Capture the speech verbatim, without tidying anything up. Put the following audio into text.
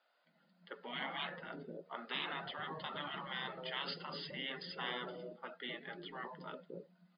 The boy waited, and Dean interrupted the old man just as he himself had been interrupted.